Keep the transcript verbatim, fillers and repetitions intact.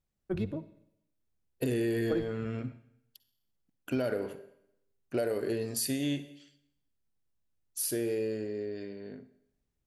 equipo? Por ej- Eh, claro, claro, en sí se,